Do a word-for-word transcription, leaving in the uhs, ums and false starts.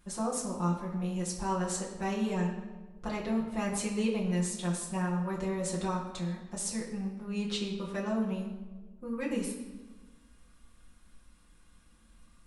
has also offered me his palace at Bahia, but I don't fancy leaving this just now where there is a doctor, a certain Luigi Bufaloni, who really...